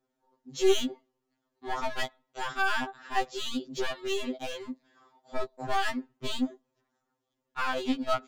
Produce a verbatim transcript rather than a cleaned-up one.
Jane, Muhammad Taha, Haji Jamil, and Ho Kwan Ping. Are you not